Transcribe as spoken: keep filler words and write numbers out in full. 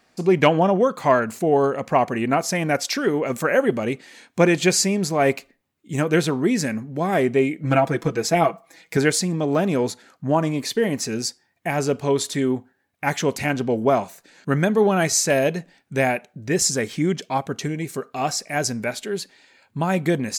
possibly don't want to work hard for a property. I'm not saying that's true for everybody, but it just seems like, you know, there's a reason why they Monopoly put this out, because they're seeing millennials wanting experiences as opposed to actual tangible wealth. Remember when I said that this is a huge opportunity for us as investors? My goodness,